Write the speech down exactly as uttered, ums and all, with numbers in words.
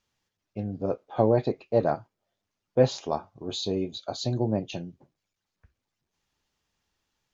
In the "Poetic Edda", Bestla receives a single mention.